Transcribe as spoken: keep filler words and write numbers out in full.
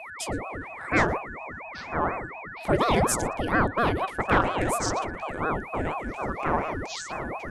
For the instant, the old man had forgotten his sister.